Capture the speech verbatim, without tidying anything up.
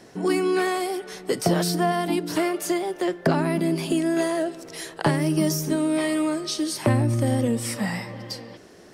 We met, the touch that he planted, the garden he left. I guess the rain was just half that effect.